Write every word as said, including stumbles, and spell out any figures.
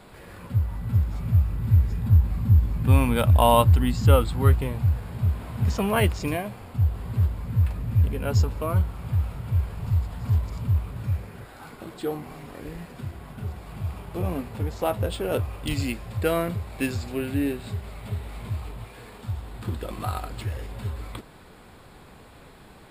Boom, we got all three subs working. Get some lights, you know? You getting us some fun? Boom, we can slap that shit up. Easy, done. This is what it is. Puta madre.